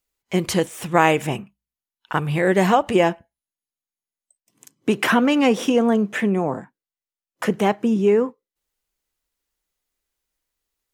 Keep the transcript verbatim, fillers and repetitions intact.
into thriving. I'm here to help you. Becoming a healingpreneur. Could that be you?